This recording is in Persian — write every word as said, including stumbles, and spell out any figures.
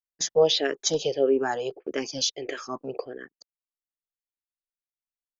باشد چه کتابی برای کودکش انتخاب می‌کند.